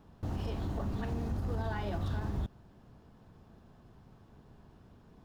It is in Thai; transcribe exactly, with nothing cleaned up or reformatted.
เหตุผลมันคืออะไรเหรอคะ